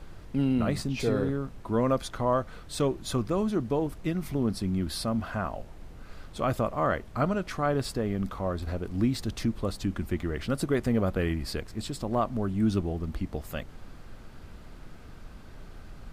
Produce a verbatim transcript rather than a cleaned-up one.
Mm, nice interior, sure. grown-up's car. So, so those are both influencing you somehow. So I thought, all right, I'm going to try to stay in cars that have at least a two plus two configuration. That's the great thing about that eighty-six. It's just a lot more usable than people think.